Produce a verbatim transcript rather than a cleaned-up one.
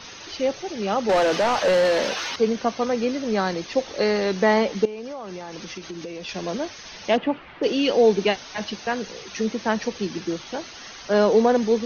şey yaparım ya bu arada. E, senin kafana gelirim yani. Çok e, be, beğeniyorum yani bu şekilde yaşamanı. Ya çok da iyi oldu gerçekten. Çünkü sen çok iyi gidiyorsun. E, umarım bozuk